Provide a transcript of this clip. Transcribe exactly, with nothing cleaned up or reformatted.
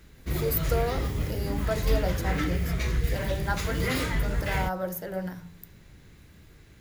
Justo eh, un partido de la Champions, que era el Napoli contra Barcelona.